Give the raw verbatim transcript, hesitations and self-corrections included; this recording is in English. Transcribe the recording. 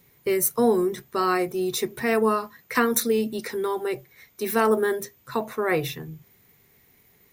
is owned by the Chippewa County Economic Development Corporation.